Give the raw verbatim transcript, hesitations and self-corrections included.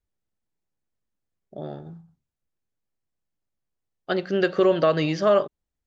어. 아니, 근데 그럼 나는 이 사람,